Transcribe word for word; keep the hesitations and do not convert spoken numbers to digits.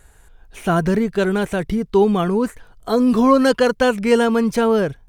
सादरीकरणासाठी तो माणूस अंघोळ न करताच गेला मंचावर.